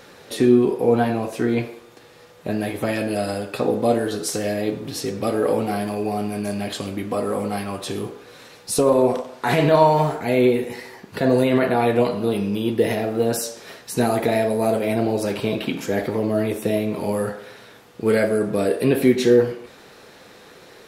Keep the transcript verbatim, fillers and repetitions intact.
two oh nine oh three, and like if I had a couple butters, let's say I just say butter oh nine oh one, and then the next one would be butter oh nine oh two. So I know I kind of lame right now. I don't really need to have this. It's not like I have a lot of animals. I can't keep track of them or anything or whatever. But in the future,